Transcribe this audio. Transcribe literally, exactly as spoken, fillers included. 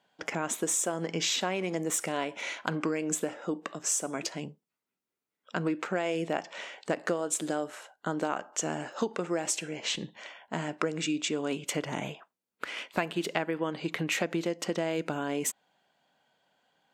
The sun is shining in the sky and brings the hope of summertime. And we pray that, that God's love and that uh, hope of restoration uh, brings you joy today. Thank you to everyone who contributed today by